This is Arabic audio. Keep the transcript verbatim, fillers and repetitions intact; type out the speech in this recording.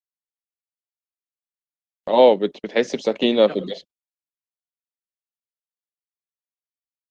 آه، بت بتحس بسكينة في الجسم.